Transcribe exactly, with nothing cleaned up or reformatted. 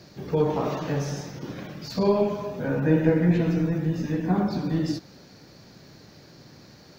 total S. So uh, the integration of this becomes this